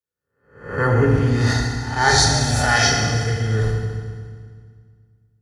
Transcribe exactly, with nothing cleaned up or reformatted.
There would be accident fashion over here.